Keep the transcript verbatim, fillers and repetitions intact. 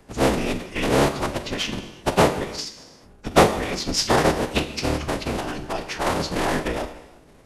for the annual competition, the boat race. The boat race was started in eighteen twenty-nine by Charles Merivale.